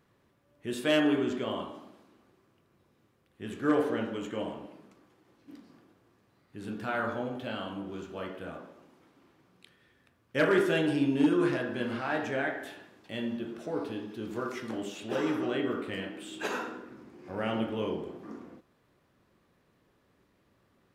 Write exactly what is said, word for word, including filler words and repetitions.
His family was gone. His girlfriend was gone. His entire hometown was wiped out. Everything he knew had been hijacked and deported to virtual slave labor camps around the globe.